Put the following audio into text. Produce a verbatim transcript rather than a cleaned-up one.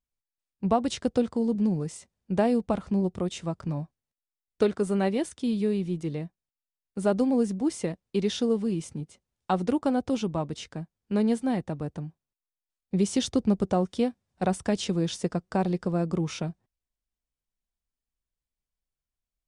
Бабочка только улыбнулась, да и упорхнула прочь в окно. Только занавески ее и видели. Задумалась Буся и решила выяснить, а вдруг она тоже бабочка, но не знает об этом. Висишь тут на потолке, раскачиваешься, как карликовая груша,